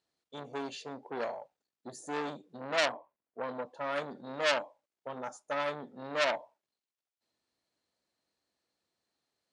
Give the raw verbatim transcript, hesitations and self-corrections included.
in Haitian Creole. You say no. One more time, no. One last time, no.